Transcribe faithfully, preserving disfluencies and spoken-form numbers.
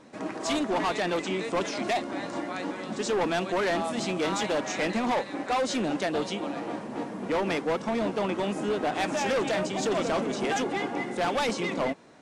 金国号战斗机所取代。这是我们国人自行研制的全天候高性能战斗机，由美国通用动力公司的 F 十六战机设计小组协助。虽然外形不同。